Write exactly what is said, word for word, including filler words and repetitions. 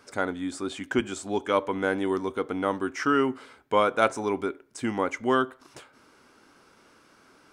it's kind of useless. You could just look up a menu or look up a number true, but that's a little bit too much work.